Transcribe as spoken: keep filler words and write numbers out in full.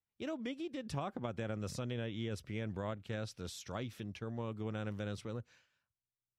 You know, Miggy did talk about that on the Sunday night E S P N broadcast, the strife and turmoil going on in Venezuela.